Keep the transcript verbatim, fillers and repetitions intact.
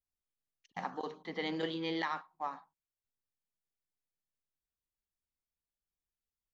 a volte tenendoli nell'acqua.